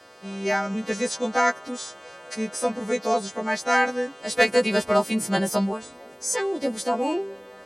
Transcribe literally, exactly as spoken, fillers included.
E há muitas desses contactos que, que são proveitosos para mais tarde. As expectativas para o fim de semana são boas? São, o tempo está bom.